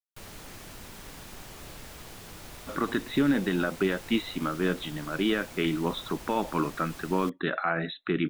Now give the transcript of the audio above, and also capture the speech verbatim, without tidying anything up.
La protezione della Beatissima Vergine Maria, che il vostro popolo tante volte ha sperimentato